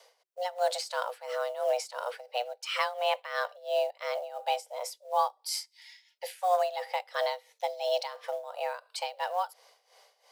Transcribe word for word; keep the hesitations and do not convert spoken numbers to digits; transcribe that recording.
we'll just start off with how I normally start off with people. Tell me about you and your business. What, before we look at kind of the lead up and what you're up to, but what